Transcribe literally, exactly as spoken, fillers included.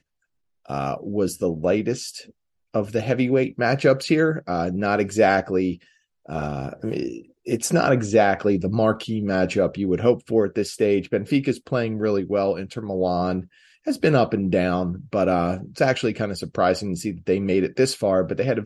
uh, was the lightest of the heavyweight matchups here. Uh, not exactly, uh, I mean, it's not exactly the marquee matchup you would hope for at this stage. Benfica's playing really well. Inter Milan has been up and down, but uh, it's actually kind of surprising to see that they made it this far, but they had a